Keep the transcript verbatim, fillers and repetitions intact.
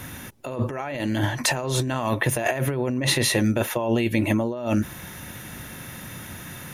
O'Brien tells Nog that everyone misses him before leaving him alone.